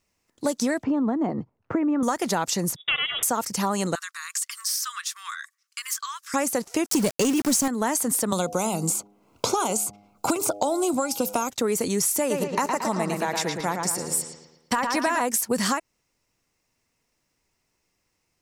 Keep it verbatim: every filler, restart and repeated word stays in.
Like European linen, premium luggage options, soft Italian leather bags, and so much more. And is all priced at fifty to eighty percent less than similar brands. Plus, Quince only works with factories that use safe and ethical, ethical manufacturing, manufacturing practices. Pack, Pack your bags with high